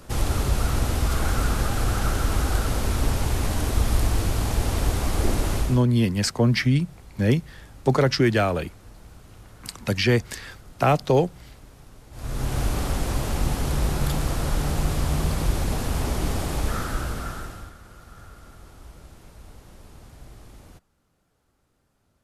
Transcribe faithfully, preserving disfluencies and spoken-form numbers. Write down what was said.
No nie, neskončí, hej, pokračuje ďalej. Takže táto